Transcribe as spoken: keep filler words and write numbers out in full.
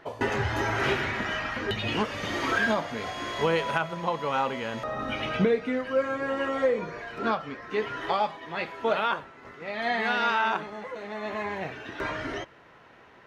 Get off me. Wait, have them all go out again. Make it rain! Get off me. Get off my foot. Ah. Yeah. Ah.